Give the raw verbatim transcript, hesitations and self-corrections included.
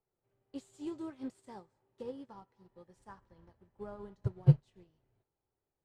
Isildur himself gave our people the sapling that would grow into the white tree.